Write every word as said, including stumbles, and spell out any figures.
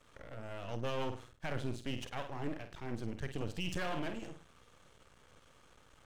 Uh, although Patterson's speech outlined at times in meticulous detail many